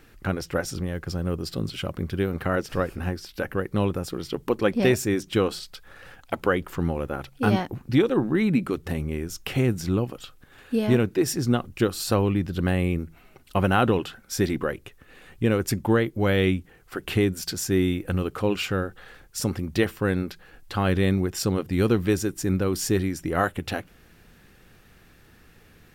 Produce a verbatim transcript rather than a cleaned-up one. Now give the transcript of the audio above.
kind of stresses me out because I know there's tons of shopping to do and cards to write and house to decorate and all of that sort of stuff. But like yeah. this is just a break from all of that. Yeah. And the other really good thing is kids love it. Yeah. You know, this is not just solely the domain of an adult city break. You know, it's a great way for kids to see another culture, something different, tied in with some of the other visits in those cities, the architect.